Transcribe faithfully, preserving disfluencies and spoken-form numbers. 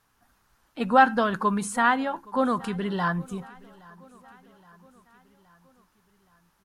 E guardò il commissario con occhi brillanti.